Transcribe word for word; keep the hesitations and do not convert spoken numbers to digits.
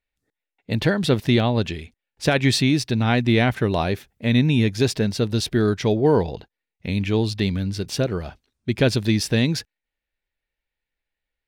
In terms of theology, Sadducees denied the afterlife and any existence of the spiritual world, angels, demons, et cetera. Because of these things,